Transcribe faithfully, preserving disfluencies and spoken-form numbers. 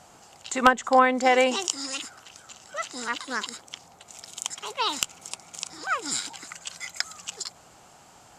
Too much corn, Teddy?